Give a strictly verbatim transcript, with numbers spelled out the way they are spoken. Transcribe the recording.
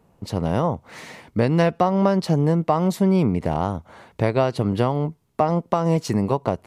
잖아요. 맨날 빵만 찾는 빵순이입니다. 배가 점점 빵빵해지는 것 같아요.